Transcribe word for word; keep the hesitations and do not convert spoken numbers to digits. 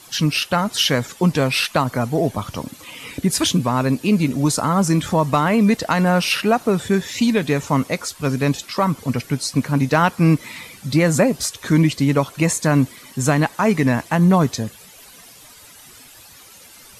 Staatschef unter starker Beobachtung. Die Zwischenwahlen in den U S A sind vorbei mit einer Schlappe für viele der von Ex-Präsident Trump unterstützten Kandidaten. Der selbst kündigte jedoch gestern seine eigene erneute